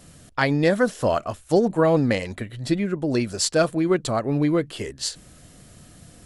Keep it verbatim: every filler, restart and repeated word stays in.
I never thought a full-grown man could continue to believe the stuff we were taught when we were kids.